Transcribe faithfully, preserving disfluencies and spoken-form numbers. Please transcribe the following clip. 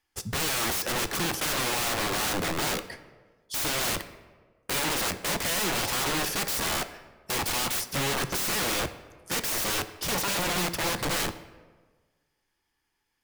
days, and they couldn't find a lot of around the work. So like, Bill was like, okay, well, how do we fix that? And talks through it with the C E O, fixes it, kids never need to work again.